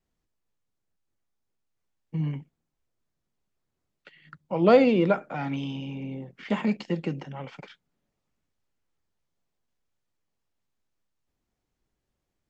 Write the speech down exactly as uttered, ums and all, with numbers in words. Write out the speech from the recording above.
مم. والله لا، يعني في حاجات كتير جدا على فكرة.